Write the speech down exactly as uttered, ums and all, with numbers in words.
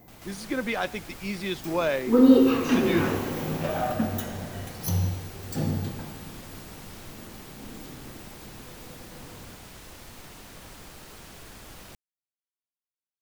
This is going to be, I think, the easiest way to do this.